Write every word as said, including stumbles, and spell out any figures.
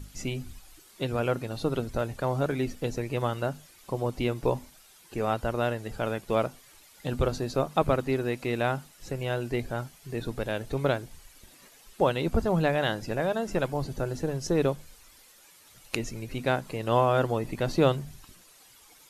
¿sí? El valor que nosotros establezcamos de release es el que manda como tiempo que va a tardar en dejar de actuar el proceso a partir de que la señal deja de superar este umbral. Bueno, y después tenemos la ganancia. La ganancia la podemos establecer en cero, que significa que no va a haber modificación